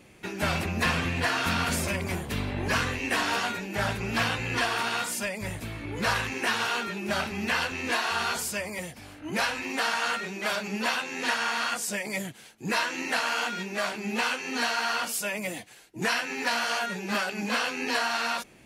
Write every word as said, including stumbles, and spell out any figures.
Singing, na na na na na.